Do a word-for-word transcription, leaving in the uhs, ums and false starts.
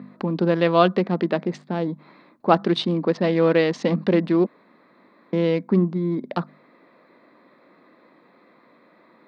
Punto delle volte capita che stai quattro, cinque, sei ore sempre giù e quindi a